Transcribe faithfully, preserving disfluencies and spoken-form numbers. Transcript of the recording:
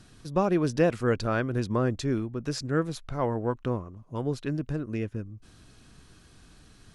His body was dead for a time, and his mind too, but this nervous power worked on, almost independently of him.